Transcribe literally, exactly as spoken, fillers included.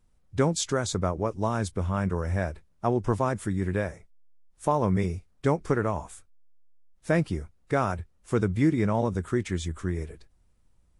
Don't stress about what lies behind or ahead, I will provide for you today. Follow me, don't put it off. Thank you, God, for the beauty in all of the creatures you created.